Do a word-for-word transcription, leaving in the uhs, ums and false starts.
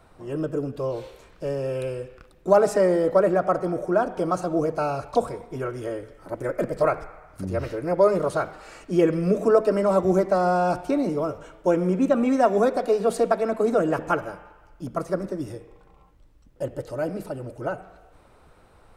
Y él me preguntó, eh, ¿cuál, es, eh, ¿cuál es la parte muscular que más agujetas coge? Y yo le dije, rápido, el pectoral. Efectivamente, no me puedo ni rozar. ¿Y el músculo que menos agujetas tiene? Y digo, bueno, pues en mi vida, en mi vida, agujeta que yo sepa que no he cogido es la espalda. Y prácticamente dije, el pectoral es mi fallo muscular.